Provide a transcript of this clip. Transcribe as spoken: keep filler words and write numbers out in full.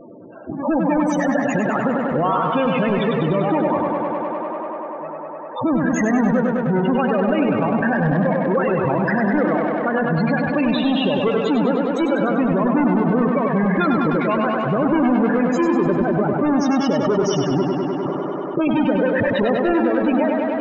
后方前载权打断，哇，这权也是比较重啊。控制权用对，有句话叫内行看门道，外行看热闹。大家仔细看背心小哥的进攻，基本上对杨振武没有造成任何的伤害。杨振武可以精准的判断背心小哥的企图。背心小哥看起来疯狂的进攻。